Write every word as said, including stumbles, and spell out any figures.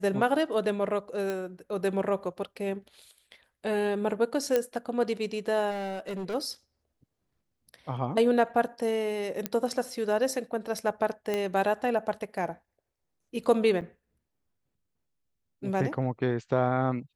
del Ok. Magreb o de Morroco, eh, o de Morroco, porque eh, Marruecos está como dividida en dos. Ajá. Hay una parte, en todas las ciudades encuentras la parte barata y la parte cara, y conviven, Ok, ¿vale? como que está.